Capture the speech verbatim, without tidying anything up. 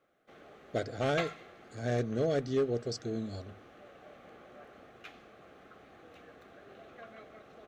But I, I had no idea what was going on.